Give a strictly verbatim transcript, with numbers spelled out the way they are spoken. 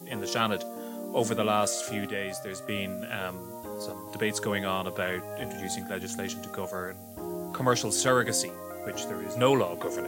in the Seanad, over the last few days, there's been um, some debates going on about introducing legislation to govern commercial surrogacy, which there is no law governing.